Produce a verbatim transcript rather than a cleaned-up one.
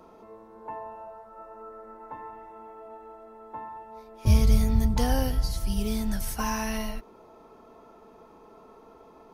Head in the dust, feet in the fire.